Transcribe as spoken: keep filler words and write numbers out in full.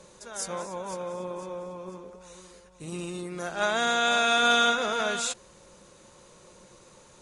این